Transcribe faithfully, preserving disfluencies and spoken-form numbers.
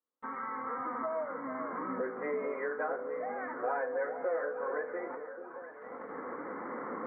Richie, you're done? All right, there's third for Richie.